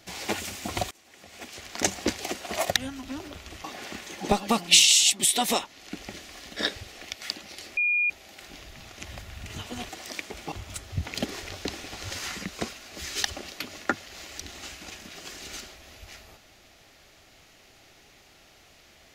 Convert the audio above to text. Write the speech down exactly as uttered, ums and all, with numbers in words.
Bak bak şşş Mustafa.